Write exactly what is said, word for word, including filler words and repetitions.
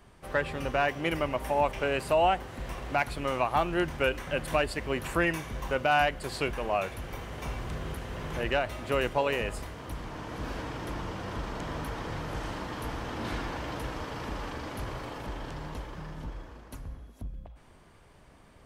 Pressure in the bag, minimum of five P S I, maximum of one hundred, but it's basically trim the bag to suit the load. There you go, enjoy your Poly Airs.